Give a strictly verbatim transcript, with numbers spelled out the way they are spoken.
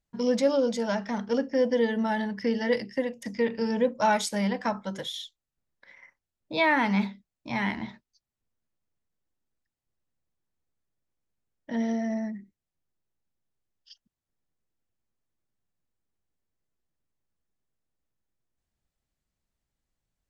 Ilıcıl ılıcıl akan ılık ığdır ırmağının kıyıları ıkırık tıkır ığırıp ağaçlarıyla kaplıdır. Yani yani Ee,